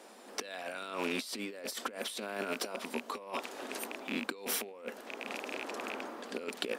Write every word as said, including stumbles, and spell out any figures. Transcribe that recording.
that, huh? When you see that scrap sign on top of a car, you go for it. Look at